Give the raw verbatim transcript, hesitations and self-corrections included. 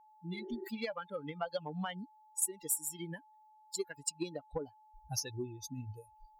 Nentukirira abantu abo ne mbagamba mumanyi sente sizirina kyeka tekigenda kola. I said we just need to